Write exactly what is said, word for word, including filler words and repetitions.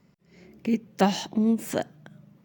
吉他音色